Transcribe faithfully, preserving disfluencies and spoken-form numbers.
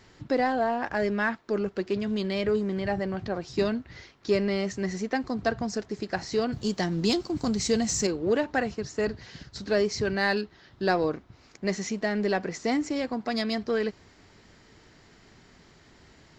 esperada además por los pequeños mineros y mineras de nuestra región, quienes necesitan contar con certificación y también con condiciones seguras para ejercer su tradicional labor. Necesitan de la presencia y acompañamiento del